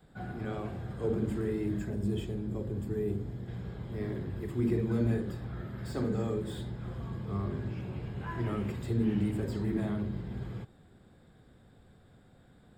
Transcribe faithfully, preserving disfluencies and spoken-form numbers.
You know, open three, transition, open three. And if we can limit some of those, um, you know, continue the defensive rebound,